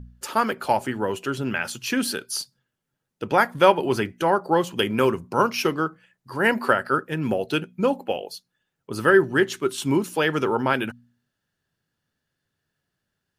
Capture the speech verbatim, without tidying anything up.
Atomic Coffee Roasters in Massachusetts. The Black Velvet was a dark roast with a note of burnt sugar, graham cracker, and malted milk balls. It was a very rich but smooth flavor that reminded